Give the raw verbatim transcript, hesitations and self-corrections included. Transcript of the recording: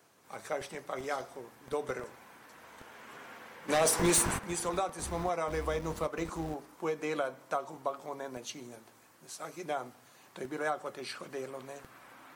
a kažnje pa jako dobro. Nas, mi, mi soldati smo morali v jednu fabriku poje delati, tako balkone načinjati. Svaki dan. To je bilo jako teško delo, ne.